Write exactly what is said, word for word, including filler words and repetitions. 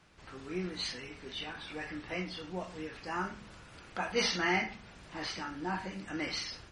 For we receive the just recompense of what we have done, but this man has done nothing amiss.